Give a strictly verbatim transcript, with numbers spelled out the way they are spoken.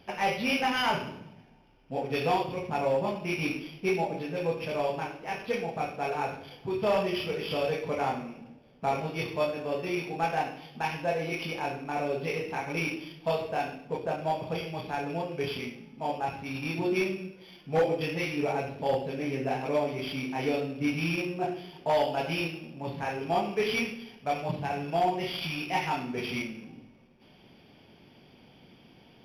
عجیب هست معجزات رو فراوان دیدیم. این معجزه با کرامت گرچه مفصل هست کوتاهش رو اشاره کنم. فرمود یک خانواده‌ای اومدن محضر یکی از مراجع تقلید، خواستن گفتن ما می‌خوایم مسلمان بشیم، ما مسیحی بودیم، معجزه‌ای رو از فاطمه زهرای شیعیان دیدیم، آمدیم مسلمان بشیم و مسلمان شیعه هم بشیم.